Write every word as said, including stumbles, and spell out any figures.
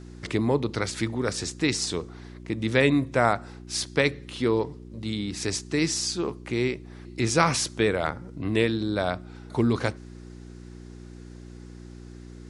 in qualche modo trasfigura se stesso, che diventa specchio di se stesso, che esaspera nel collocazione